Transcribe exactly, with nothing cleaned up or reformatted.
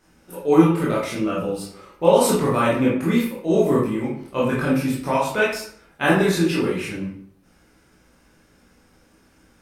oil production levels, while also providing a brief overview of the country's prospects and their situation.